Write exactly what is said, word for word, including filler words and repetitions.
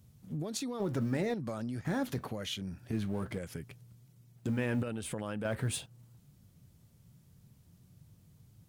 once he went with the man bun, you have to question his work ethic. The man bun is for linebackers?